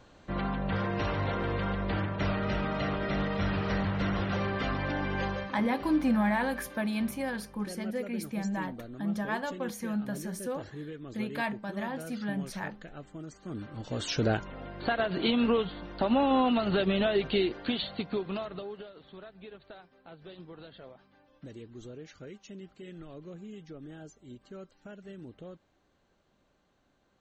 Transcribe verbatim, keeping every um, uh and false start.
Allà continuarà l'experiència dels cursets de cristiandat, engegada pel seu antecessor Ricard Pedrals i Blanchard. در یک گزارش خواهید شنید که ناآگاهی جامعه از اعتیاد فرد معتاد